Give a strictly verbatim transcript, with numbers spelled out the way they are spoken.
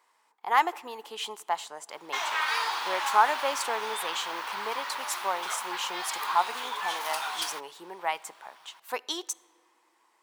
And I'm a communication specialist at Métis. We're a Toronto-based organization committed to exploring solutions to poverty in Canada using a human rights approach. For each